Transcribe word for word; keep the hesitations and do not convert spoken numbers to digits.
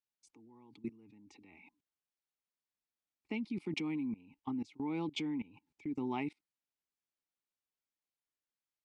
the world we live in today. Thank you for joining me on this royal journey through the life